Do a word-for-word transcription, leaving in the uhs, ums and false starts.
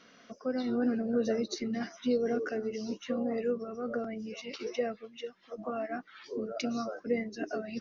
Abakora imibonano mpuzabitsina byibura kabiri mu cyumweru baba bagabanyije ibyago byo kurwara umutima kurenza abayikora